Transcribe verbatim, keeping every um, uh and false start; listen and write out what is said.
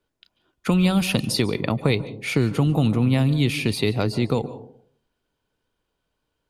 中央审计委员会是中共中央议事协调机构。